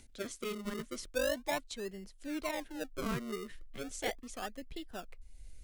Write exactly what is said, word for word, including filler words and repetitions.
Just then one of the spoiled dove children flew down from the barn roof and sat beside the peacock.